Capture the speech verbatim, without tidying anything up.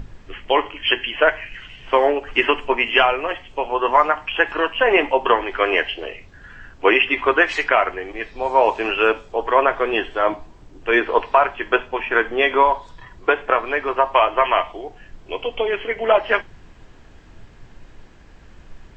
W polskich przepisach są, jest odpowiedzialność spowodowana przekroczeniem obrony koniecznej. Bo jeśli w kodeksie karnym jest mowa o tym, że obrona konieczna to jest odparcie bezpośredniego, bezprawnego zamachu, no to to jest regulacja